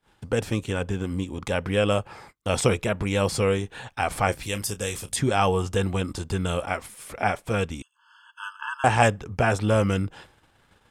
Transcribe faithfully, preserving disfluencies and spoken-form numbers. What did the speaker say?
to bed thinking I didn't meet with Gabriella, uh, sorry, Gabrielle, sorry, at five p m today for two hours, then went to dinner at at thirty. I had Baz Luhrmann